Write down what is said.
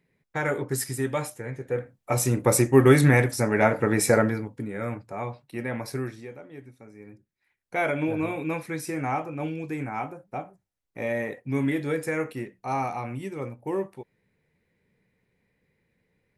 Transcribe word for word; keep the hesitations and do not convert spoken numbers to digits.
Cara, eu pesquisei bastante, até, assim, passei por dois médicos, na verdade, pra ver se era a mesma opinião e tal, porque, né, uma cirurgia dá medo de fazer, né? Cara, não, Aham. não, não influenciei nada, não mudei nada, tá? É, meu medo antes era o quê? A, a amígdala no corpo